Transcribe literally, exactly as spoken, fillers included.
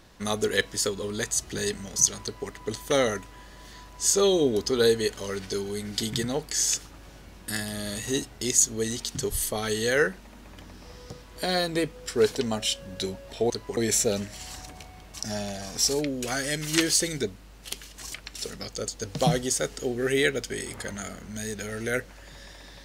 another episode of Let's Play Monster Hunter Portable Third. So today we are doing Giginox. Uh, he is weak to fire and he pretty much do poison. Uh, so I am using the sorry about that the buggy set over here that we kinda made earlier.